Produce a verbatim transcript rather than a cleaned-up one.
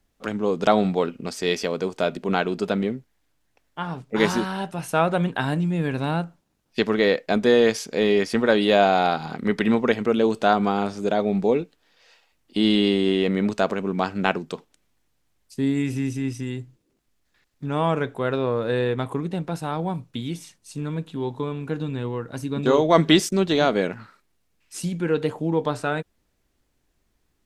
Por ejemplo, Dragon Ball. No sé si a vos te gusta tipo Naruto también. Ah, Porque sí, ah, pasado también anime, ¿verdad? sí, porque antes eh, siempre había... Mi primo, por ejemplo, le gustaba más Dragon Ball y a mí me gustaba, por ejemplo, más Naruto. Sí, sí, sí, sí. No recuerdo. Eh, me acuerdo que también pasaba One Piece, si no me equivoco, en Cartoon Network. Así Yo cuando... One Piece no llegué a ver. Sí, pero te juro, pasaba